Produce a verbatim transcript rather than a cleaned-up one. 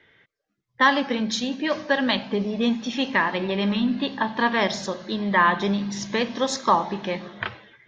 Tale principio permette di identificare gli elementi attraverso indagini spettroscopiche.